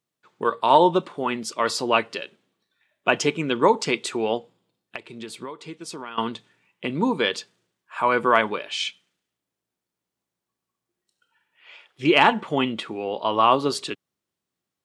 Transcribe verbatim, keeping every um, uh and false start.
where all of the points are selected. By taking the rotate tool, I can just rotate this around and move it however I wish. The add point tool allows us to